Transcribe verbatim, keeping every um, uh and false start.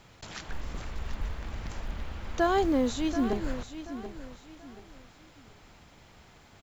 Тайная жизнь